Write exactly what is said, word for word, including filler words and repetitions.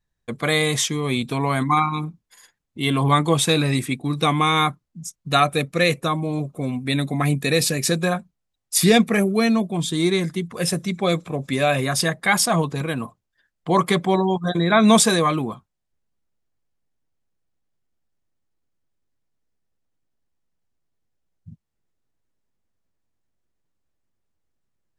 de precio y todo lo demás. Y los bancos se les dificulta más darte préstamos, con, vienen con más intereses, etcétera. Siempre es bueno conseguir el tipo, ese tipo de propiedades, ya sea casas o terrenos, porque por lo general no se devalúa.